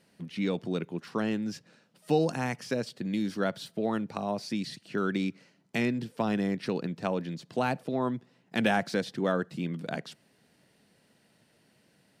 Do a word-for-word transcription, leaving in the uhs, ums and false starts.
of geopolitical trends, full access to NewsRep's foreign policy, security, and financial intelligence platform, and access to our team of experts.